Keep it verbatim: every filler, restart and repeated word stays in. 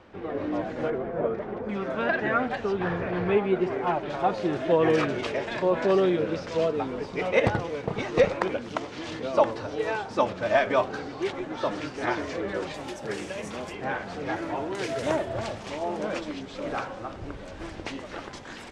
You flat down, so you, you maybe this up have to follow you, follow you this body. Soft, soft, 哎，不要 soft， 哎，哎，哎，